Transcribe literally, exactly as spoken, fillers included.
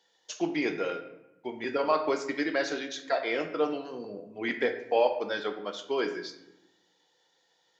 Comida. Comida é uma coisa que vira e mexe, a gente entra num, num hiperfoco, né, de algumas coisas.